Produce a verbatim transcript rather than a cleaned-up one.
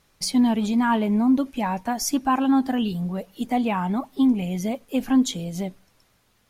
Nella versione originale non doppiata si parlano tre lingue: italiano, inglese e francese.